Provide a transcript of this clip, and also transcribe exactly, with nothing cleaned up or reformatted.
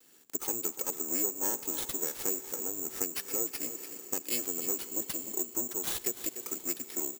The conduct of the real martyrs to their faith among the French clergy, that even the most witty or brutal skeptic could ridicule.